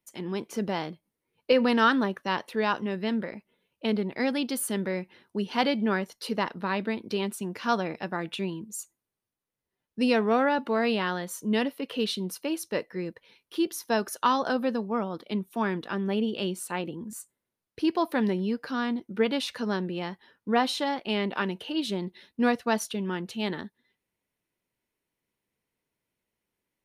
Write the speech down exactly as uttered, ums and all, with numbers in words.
and went to bed. It went on like that throughout November, and in early December, we headed north to that vibrant dancing color of our dreams. The Aurora Borealis Notifications Facebook group keeps folks all over the world informed on Lady A sightings. People from the Yukon, British Columbia, Russia, and, on occasion, northwestern Montana